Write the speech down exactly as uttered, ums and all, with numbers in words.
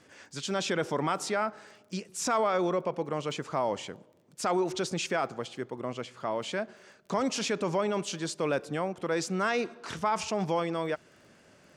Zaczyna się reformacja i cała Europa pogrąża się w chaosie. Cały ówczesny świat właściwie pogrąża się w chaosie. Kończy się to wojną trzydziestoletnią, która jest najkrwawszą wojną.